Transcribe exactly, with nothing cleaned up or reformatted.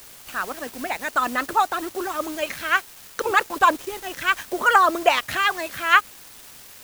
ถามว่าทำไมกูไม่แดกตอนนั้นก็เพราะตอนนั้นกูรอมึงไงคะก็มึงนัดกูตอนเที่ยงไงคะกูก็รอมึงแดกข้าวไงคะ